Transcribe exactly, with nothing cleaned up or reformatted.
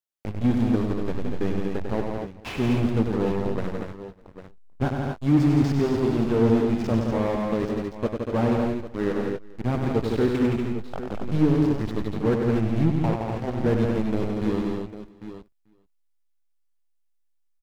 and using those specific things to help change the world around us. Not using skills that you know in some far places, but right where you have to go searching uh, fields that you're supposed to work in, and you are already in those fields.